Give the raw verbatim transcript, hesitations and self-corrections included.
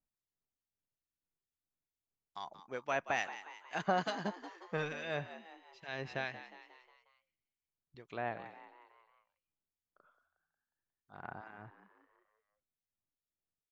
อ๋อเว็บวายแปดเออเออใช่ใช่ยุคแรกเลยอ่า